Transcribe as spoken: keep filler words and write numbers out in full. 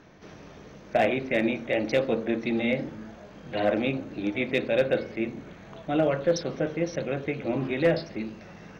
काही त्यांनी त्यांच्या पद्धतीने धार्मिक विधी ते करत असतील. मला वाटतं स्वतः ते सगळं ते घेऊन गेले असतील.